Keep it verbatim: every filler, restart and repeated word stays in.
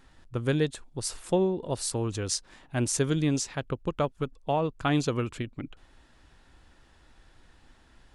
The village was full of soldiers, and civilians had to put up with all kinds of ill treatment.